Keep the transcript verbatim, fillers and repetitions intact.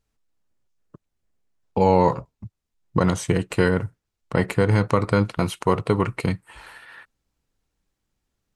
O, bueno, sí hay que ver, hay que ver esa parte del transporte porque